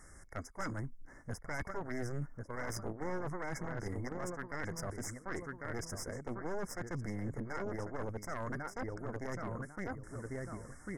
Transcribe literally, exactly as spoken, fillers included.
Consequently, its practical reason is whereas the will of a rational being it must regard itself as free. That is to say, the will of such a being cannot be a will of its own, except under the ideal of freedom.